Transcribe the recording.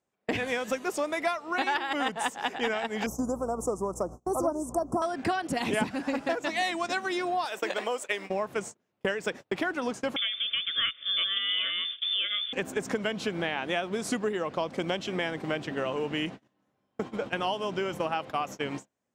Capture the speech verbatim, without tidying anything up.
And you know, it's like this one, they got rain boots. You know, and you just see different episodes where it's like, this one, he's got colored contacts. Yeah. It's like, hey, whatever you want. It's like the most amorphous character. It's like the character looks different. It's it's Convention Man. Yeah, this superhero called Convention Man and Convention Girl who will be, and all they'll do is they'll have costumes.